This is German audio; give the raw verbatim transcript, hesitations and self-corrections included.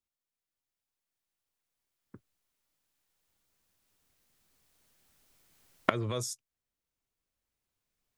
Also was,